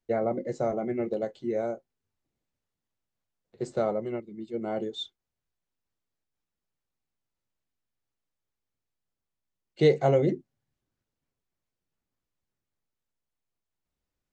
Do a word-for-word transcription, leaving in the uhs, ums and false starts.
Ya la, estaba la menor de la Equidad, estaba la menor de Millonarios. ¿Qué? ¿A lo bien?